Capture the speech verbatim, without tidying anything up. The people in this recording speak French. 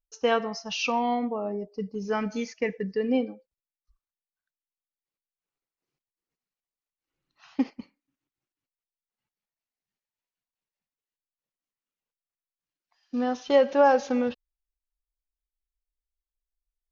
posters dans sa chambre, il y a peut-être des indices qu'elle peut te donner, non? Merci à toi, ça me